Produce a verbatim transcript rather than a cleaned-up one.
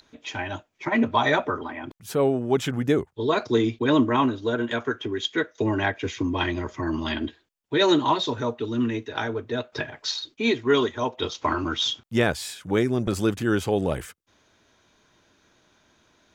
China trying to buy up our land. So what should we do? Well, luckily, Wayland Brown has led an effort to restrict foreign actors from buying our farmland. Wayland also helped eliminate the Iowa death tax. He's really helped us farmers. Yes, Wayland has lived here his whole life.